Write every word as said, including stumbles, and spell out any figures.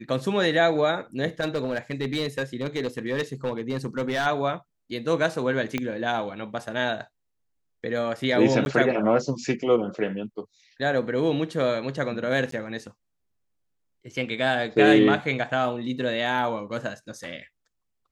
el consumo del agua no es tanto como la gente piensa, sino que los servidores es como que tienen su propia agua, y en todo caso vuelve al ciclo del agua, no pasa nada. Pero sí, Sí, hubo se mucha, enfría, ¿no? Es un ciclo de enfriamiento. claro, pero hubo mucho, mucha controversia con eso. Decían que cada, cada Sí, imagen gastaba un litro de agua o cosas, no sé.